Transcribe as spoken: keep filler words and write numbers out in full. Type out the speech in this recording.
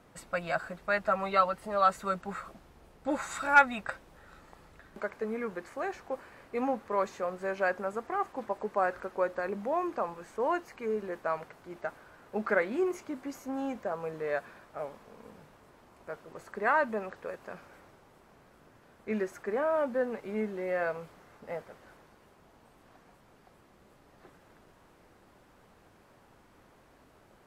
поехать, поэтому я вот сняла свой пуф, пуфровик. Как-то не любит флешку, ему проще, он заезжает на заправку, покупает какой-то альбом, там Высоцкий, или там какие-то украинские песни, там, или как его, Скрябин, кто это, или Скрябин, или этот,